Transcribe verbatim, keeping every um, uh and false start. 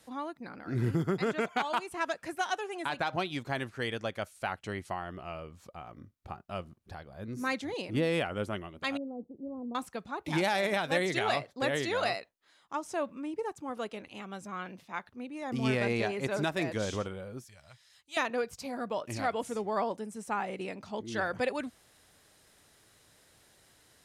alcoholic nunnery and just always have it. Because the other thing is, at like, that point, you've kind of created like a factory farm of um pun- of taglines. My dream. Yeah, yeah, yeah. There's nothing wrong with that. I mean, like the Elon Musk of podcasting. Yeah, yeah, yeah. There Let's you go. It. Let's do go. it. Also, maybe that's more of like an Amazon fact. Maybe I'm more yeah, of a yeah, Bezos yeah. It's nothing bitch. good. What it is. Yeah. Yeah. No, it's terrible. It's yes. terrible for the world and society and culture. Yeah. But it would.